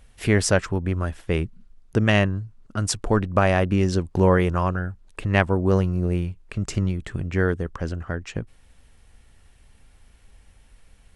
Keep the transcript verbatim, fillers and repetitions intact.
Fear such will be my fate. The man, unsupported by ideas of glory and honor, can never willingly continue to endure their present hardship.